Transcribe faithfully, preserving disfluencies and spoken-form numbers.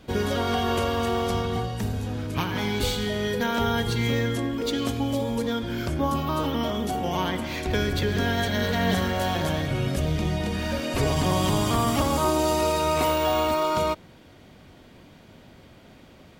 爱是那久久不能忘怀的眷恋。